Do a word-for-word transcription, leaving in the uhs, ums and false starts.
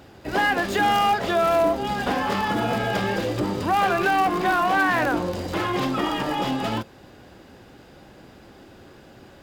Atlanta, Georgia, Raleigh, North Carolina.